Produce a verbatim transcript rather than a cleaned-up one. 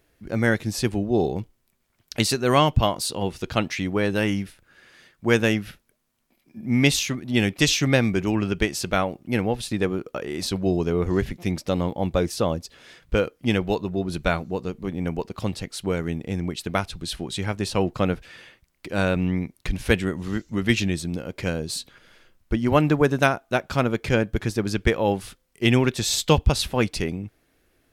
American Civil War is that there are parts of the country where they've where they've mis you know disremembered all of the bits about, you know, obviously there were it's a war, there were horrific things done on, on both sides, but you know what the war was about, what the you know what the contexts were in, in which the battle was fought. So you have this whole kind of um, Confederate re- revisionism that occurs, but you wonder whether that that kind of occurred because there was a bit of, in order to stop us fighting,